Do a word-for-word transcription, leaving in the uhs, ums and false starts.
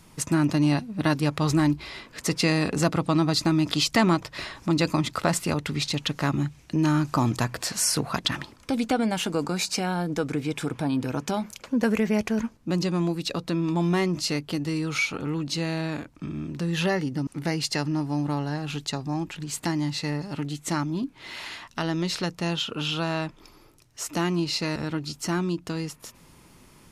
Jest na antenie Radia Poznań. Chcecie zaproponować nam jakiś temat bądź jakąś kwestię? Oczywiście czekamy na kontakt z słuchaczami. To witamy naszego gościa. Dobry wieczór, pani Doroto. Dobry wieczór. Będziemy mówić o tym momencie, kiedy już ludzie dojrzeli do wejścia w nową rolę życiową, czyli stania się rodzicami. Ale myślę też, że stanie się rodzicami to jest